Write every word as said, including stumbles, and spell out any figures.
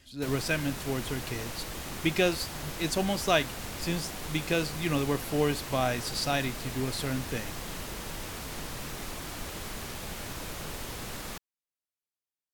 the resentment towards her kids, because it's almost like since because you know they were forced by society to do a certain thing.